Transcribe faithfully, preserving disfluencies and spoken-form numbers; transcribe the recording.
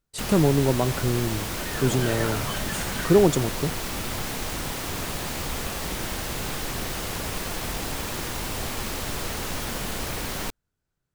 시켜 먹는 것만큼 요즘에 그런 건 좀 어때?